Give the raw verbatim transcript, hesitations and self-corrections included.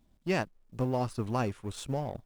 Yet the loss of life was small.